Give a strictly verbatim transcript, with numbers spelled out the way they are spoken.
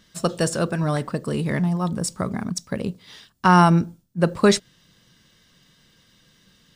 Flip this open really quickly here, and I love this program. It's pretty. Um, the push